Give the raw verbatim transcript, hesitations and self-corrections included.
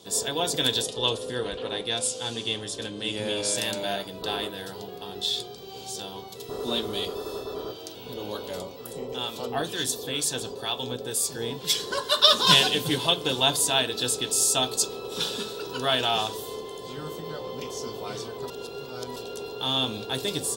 I was gonna just blow through it, but I guess OmniGamer's gonna make yeah. me sandbag and die there a whole bunch. So blame me. It'll work out. Um, Arthur's face has a problem with this screen, and if you hug the left side, it just gets sucked right off. Did you ever figure out what makes the visor come? Um, I think it's